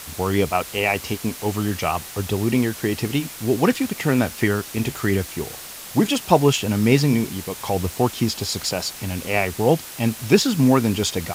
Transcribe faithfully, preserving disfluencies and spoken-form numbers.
Worry about A I taking over your job or diluting your creativity? Well, what if you could turn that fear into creative fuel? We've just published an amazing new ebook called The Four Keys to Success in an A I World, and this is more than just a guide.